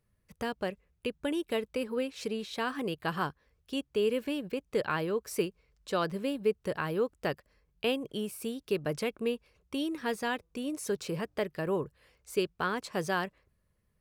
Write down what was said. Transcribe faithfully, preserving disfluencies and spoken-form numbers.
पर टिप्पणी करते हुए श्री शाह ने कहा कि तेरहवें वित्त आयोग से चौदहवें वित्त आयोग तक एन ई सी के बजट में तीन हज़ार तीन सौ छिहत्तर करोड़ से पाँच हज़ार